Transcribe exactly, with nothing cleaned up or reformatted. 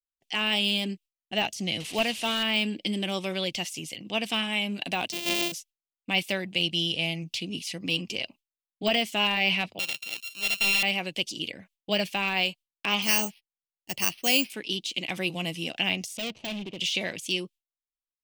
I am about to move? What if I'm in the middle of a really tough season? What if I'm about to lose my third baby in two weeks from being due? What if I have older kids? What if I have a picky eater? What if I, I have a pathway for each and every one of you? And I'm so excited to get to share it with you.